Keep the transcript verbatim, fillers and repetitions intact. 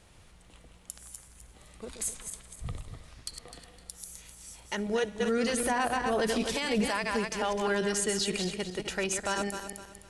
And what route is that? Well, if you can't exactly tell where this is, you can hit the trace button